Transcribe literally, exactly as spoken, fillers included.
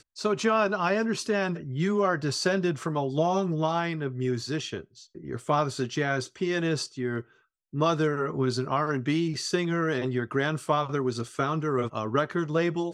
So, John, I understand you are descended from a long line of musicians. Your father's a jazz pianist, your mother was an R and B singer, and your grandfather was a founder of a record label.